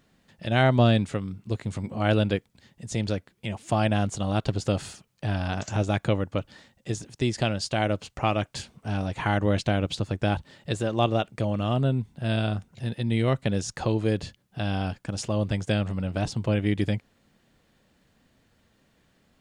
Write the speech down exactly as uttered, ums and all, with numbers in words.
in our mind, from looking from Ireland, it, it seems like, you know, finance and all that type of stuff uh, has that covered. But is these kind of startups, product uh, like hardware startups, stuff like that, is there a lot of that going on in uh, in, in New York? And is COVID uh, kind of slowing things down from an investment point of view, do you think?